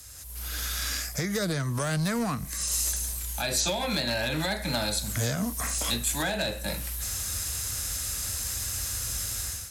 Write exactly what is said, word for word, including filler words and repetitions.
He got him a brand new one. I saw him in it. I didn't recognize him. Yeah. It's red, I think.